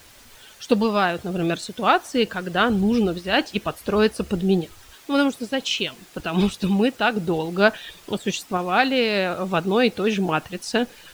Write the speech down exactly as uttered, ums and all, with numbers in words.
Что бывают, например, ситуации, когда нужно взять и подстроиться под меня. Ну, потому что зачем? Потому что мы так долго существовали в одной и той же матрице,